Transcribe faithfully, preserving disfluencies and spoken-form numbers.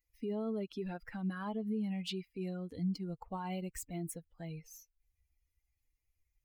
Feel like you have come out of the energy field into a quiet, expansive place.